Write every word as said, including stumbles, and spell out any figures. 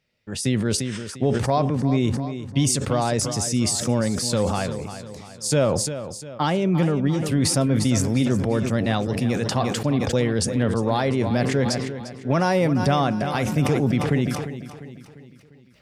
Receivers will probably be surprised to see scoring so highly. So, I am going to read through some of these leaderboards right now, looking at the top twenty players in a variety of metrics. When I am done, I think it will be pretty clear.